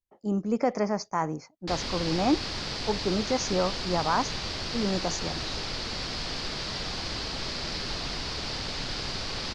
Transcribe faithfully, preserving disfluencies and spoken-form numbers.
Implica tres estadis: descobriment, optimització i abast i limitacions.